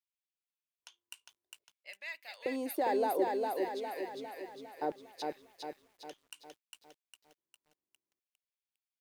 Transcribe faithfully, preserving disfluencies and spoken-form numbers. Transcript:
onyeisi ala Obi